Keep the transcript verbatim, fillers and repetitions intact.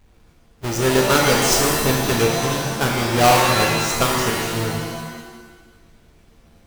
Des éléments d'addition tels que le prix améliorent la distance de client.